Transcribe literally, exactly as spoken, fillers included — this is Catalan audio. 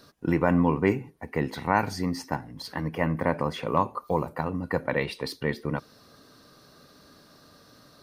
Li van molt bé aquells rars instants en què ha entrat el xaloc o la calma que apareix després d'una...